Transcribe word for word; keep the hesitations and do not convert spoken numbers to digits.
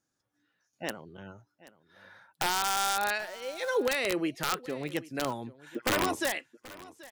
I don't know. I don't know. Uh, in a way, we talk to him. We get to know him. But I will say,